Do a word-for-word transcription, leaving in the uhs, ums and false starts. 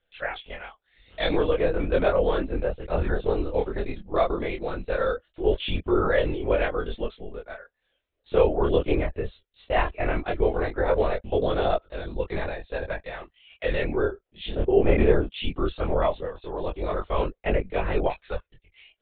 trash can out. And we're looking at the, the metal ones, and that's like, oh, here's one over here, these Rubbermaid ones that are a little cheaper and whatever, just looks a little bit better. So we're looking at this stack, and I'm, I go over and I grab one, I pull one up, and I'm looking at it, I set it back down. And then we're, she's like, oh, maybe they're cheaper somewhere else. So we're looking on her phone, and a guy walks up